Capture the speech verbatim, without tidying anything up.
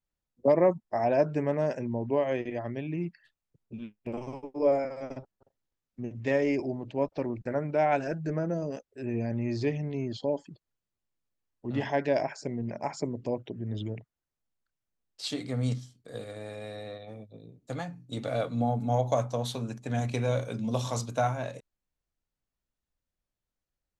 جرب على قد ما انا الموضوع يعمل لي اللي هو متضايق ومتوتر والكلام ده، على قد ما انا يعني ذهني صافي. ودي مم. حاجة احسن من احسن من التوتر بالنسبة لي. شيء جميل. آه، تمام. يبقى مو- مواقع التواصل الاجتماعي كده الملخص بتاعها